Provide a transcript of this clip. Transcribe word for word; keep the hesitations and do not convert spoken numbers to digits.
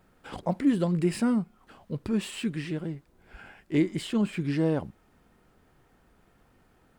En plus, dans le dessin, on peut suggérer. Et, et si on suggère